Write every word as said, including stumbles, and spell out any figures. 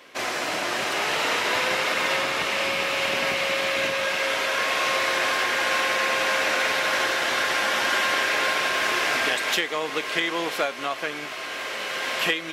Just check all the cables that nothing came